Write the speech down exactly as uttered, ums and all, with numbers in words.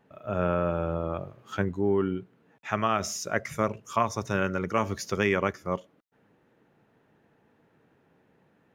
آه خلينا نقول حماس اكثر، خاصه ان الجرافيكس تغير اكثر.